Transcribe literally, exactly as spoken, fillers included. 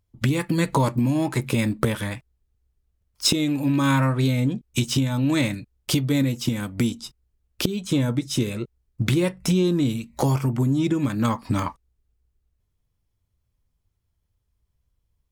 Byek me kot mo keken peke. Ceng omaro rieny I ceng ang'wen ki bene ceng abic. Ki ceng abicel, byek tye ni kot obunyido manok nok.